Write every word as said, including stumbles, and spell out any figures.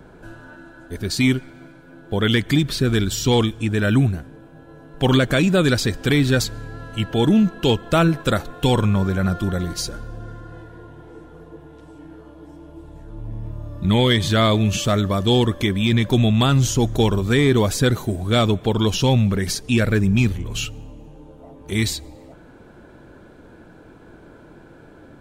es decir, por el eclipse del Sol y de la Luna, por la caída de las estrellas y por un total trastorno de la naturaleza. No es ya un Salvador que viene como manso cordero a ser juzgado por los hombres y a redimirlos. Es